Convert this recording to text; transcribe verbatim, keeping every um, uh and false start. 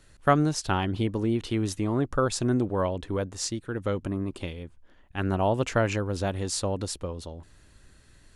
From this time he believed he was the only person in the world who had the secret of opening the cave, and that all the treasure was at his sole disposal.